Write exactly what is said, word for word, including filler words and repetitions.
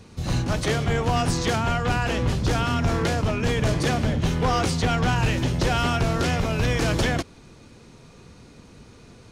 Tell me what's John Riley, John the Revelator. Tell me what's John Riley, John the Revelator. Tell me